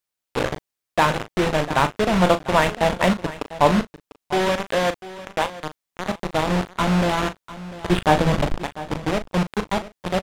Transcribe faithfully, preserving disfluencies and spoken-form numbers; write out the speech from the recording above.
dafür, dann dafür, dann haben wir doch gemeint, einen Eintritt bekommen. Und äh, dann zusammen an der Gestaltung und Gestaltung wird. Und du hast direkt